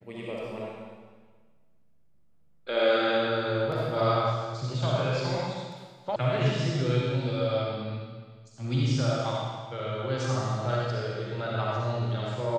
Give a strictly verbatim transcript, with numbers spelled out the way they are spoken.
Vous voyez pas trop mal. Euh, ouais, bah, c'est une question intéressante. C'est un peu difficile de répondre euh, oui, ça, enfin, euh, ouais, ça a un impact euh, dès qu'on a de l'argent, on devient fort.